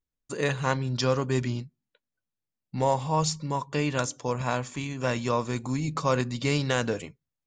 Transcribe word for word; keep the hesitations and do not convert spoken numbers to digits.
همینجا رو ببین. ماهاست ما غیر از پرحرفی و یاوه‌گویی کار دیگه‌ای نداریم.